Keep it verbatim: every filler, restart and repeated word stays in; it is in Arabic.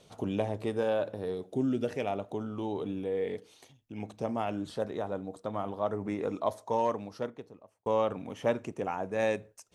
كلها كده، آه، كله داخل على كله. ال- المجتمع الشرقي على المجتمع الغربي، الأفكار، مشاركة الأفكار، مشاركة العادات.